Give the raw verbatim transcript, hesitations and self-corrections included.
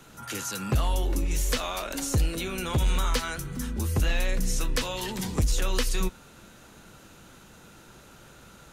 'Cause I know your thoughts and you know mine. We're flexible, we chose to